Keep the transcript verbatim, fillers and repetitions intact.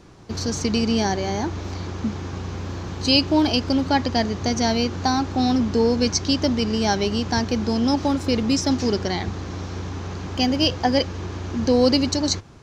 एक सौ अस्सी डिग्री आ रहा आ। जे कोण एक नूं घट कर दिता जाए तो कोण दो विच की तब्दीली आएगी ताकि दोनों कोण फिर भी संपूरक रहन। कहते कि अगर दो दे विचों कुछ